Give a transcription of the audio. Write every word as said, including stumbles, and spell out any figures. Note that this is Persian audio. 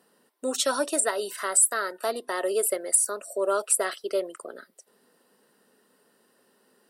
مورچه‌ها که ضعیف هستند ولی برای زمستان خوراک ذخیره می‌کنند.